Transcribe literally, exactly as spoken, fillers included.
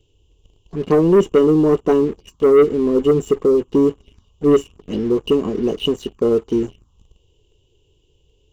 I'm currently spending more time exploring emerging security risks and working on election security.